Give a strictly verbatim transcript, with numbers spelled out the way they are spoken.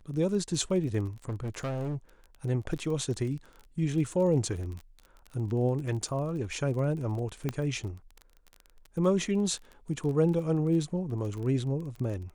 but the others dissuaded him from betraying an impetuosity usually foreign to him, and born entirely of chagrin and mortification, emotions which will render unreasonable the most reasonable of men.